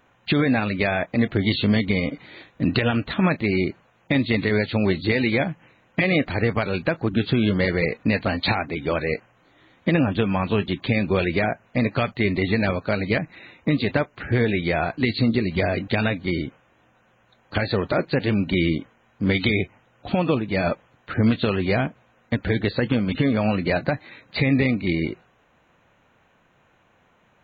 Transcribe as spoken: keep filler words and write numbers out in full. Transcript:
Juvenile Liga any position making Delam Tamati engine direction with Jelia, any Taribaral Dakuju you may be Netan Chadi Yore. In Anjo Manzoji Kengolia, any captain de Genavakalia, in Jeta Pelia, Lichingilia, Janagi, Kaisarota Zatimgi, Megi, Kondolia, Primitolia, and Pergasaki Mikin Yongliata, Chendengi.